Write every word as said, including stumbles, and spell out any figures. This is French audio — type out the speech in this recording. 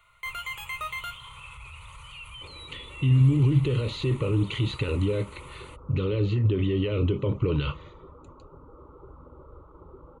Il mourut terrassé par une crise cardiaque dans l'asile de vieillards de Pamplona.